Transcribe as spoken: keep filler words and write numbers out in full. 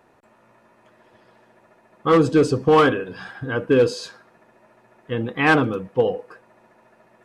I was disappointed at this inanimate bulk.